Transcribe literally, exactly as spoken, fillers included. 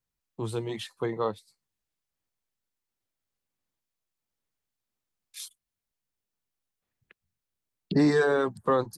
Os amigos que bem gosto. E eh, pronto,